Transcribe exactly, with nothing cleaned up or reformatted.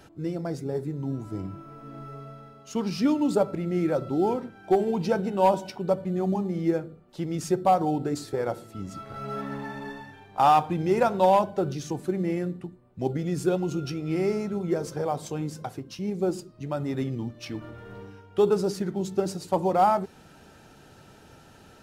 nem a mais leve nuvem. Surgiu-nos a primeira dor com o diagnóstico da pneumonia, que me separou da esfera física. A primeira nota de sofrimento, mobilizamos o dinheiro e as relações afetivas de maneira inútil. Todas as circunstâncias favoráveis